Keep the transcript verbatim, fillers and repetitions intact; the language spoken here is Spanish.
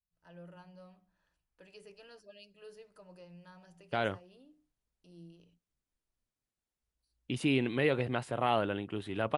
a lo random. Porque sé que en los All Inclusive como que nada más te quedas Claro. ahí y... Y sí, medio que es más cerrado el All Inclusive. La